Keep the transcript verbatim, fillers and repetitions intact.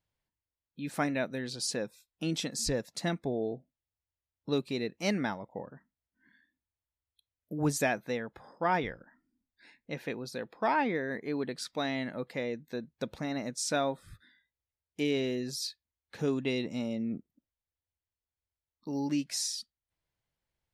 you find out there's a Sith, ancient Sith temple located in Malachor. Was that there prior? If it was there prior, it would explain, okay, the, the planet itself is coded in Leek's